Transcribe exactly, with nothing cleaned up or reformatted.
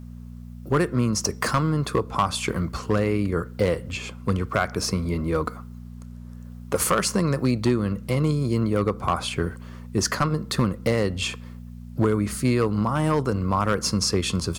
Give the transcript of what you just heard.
what it means to come into a posture and play your edge when you're practicing yin yoga. The first thing that we do in any yin yoga posture is come into an edge where we feel mild and moderate sensations of